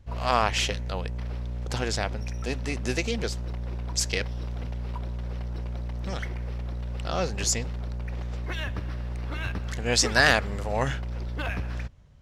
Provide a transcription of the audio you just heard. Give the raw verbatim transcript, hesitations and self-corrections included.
Ah, oh, shit. No, wait. What the hell just happened? Did, did, did the game just skip? Huh. That was interesting. I've never seen that happen before.